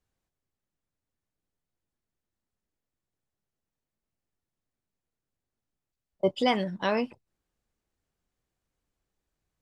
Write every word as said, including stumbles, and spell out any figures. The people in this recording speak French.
Elle est pleine, ah oui.